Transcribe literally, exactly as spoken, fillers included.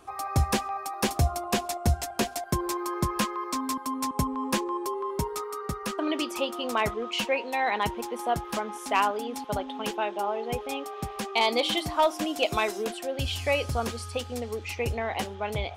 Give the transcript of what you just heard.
I'm going to be taking my root straightener, and I picked this up from Sally's for like twenty-five dollars, I think. And this just helps me get my roots really straight, so I'm just taking the root straightener and running it